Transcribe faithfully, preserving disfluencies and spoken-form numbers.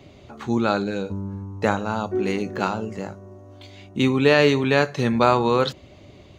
फूल आलं त्याला आपले गाल द्या. इवल्या इवल्या थेंबावर